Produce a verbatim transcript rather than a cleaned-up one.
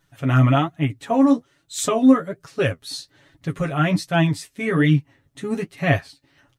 phenomenon, a total solar eclipse, to put Einstein's theory to the test.